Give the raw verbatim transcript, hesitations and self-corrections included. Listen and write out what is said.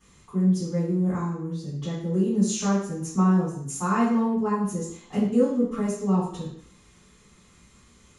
Grim's irregular hours, and Jacquelina's shrugs and smiles and sidelong glances and ill-repressed laughter.